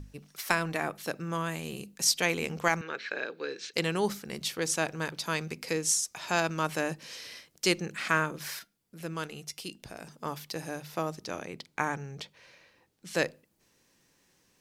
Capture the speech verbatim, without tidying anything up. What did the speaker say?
found out that my Australian grandmother was in an orphanage for a certain amount of time because her mother didn't have the money to keep her after her father died, and that